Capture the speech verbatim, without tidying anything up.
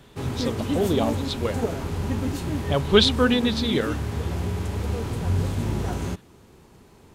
of the Holy Office wear, and whispered in his ear,